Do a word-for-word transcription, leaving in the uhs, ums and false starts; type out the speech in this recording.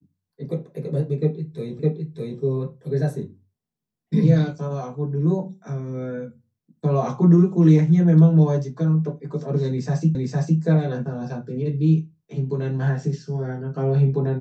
Ikut ikut ikut itu ikut itu ikut organisasi. Iya, kalau aku dulu uh, kalau aku dulu kuliahnya memang mewajibkan untuk ikut organisasi organisasi kan, nah salah satunya di himpunan mahasiswa. Nah kalau himpunan